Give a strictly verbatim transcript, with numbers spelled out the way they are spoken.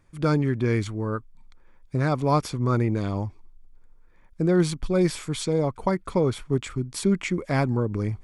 You've done your day's work and have lots of money now, and there is a place for sale quite close which would suit you admirably.